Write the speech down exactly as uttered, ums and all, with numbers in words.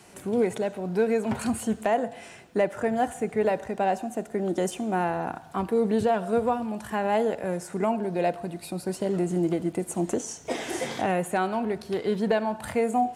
tout, et cela pour deux raisons principales. La première, c'est que la préparation de cette communication m'a un peu obligée à revoir mon travail euh, sous l'angle de la production sociale des inégalités de santé. Euh, c'est un angle qui est évidemment présent